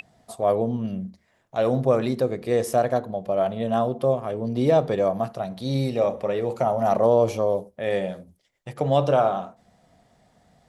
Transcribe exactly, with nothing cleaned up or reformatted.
o algún, algún pueblito que quede cerca como para venir en auto algún día, pero más tranquilos, por ahí buscan algún arroyo. Eh, es como otra.